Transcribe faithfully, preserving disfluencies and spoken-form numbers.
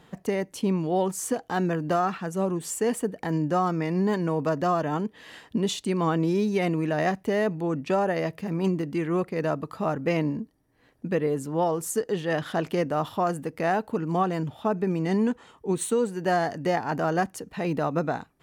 تیم والز امردا هزار و سیصد اندام نوبداران نشتیمانی ین ولایت بوجار یکمین دی روک دا بکار بین. بریز والز جه خلک دا خواست که کل مال خواب بمینن و سوز دا دا عدالت پیدا ببه.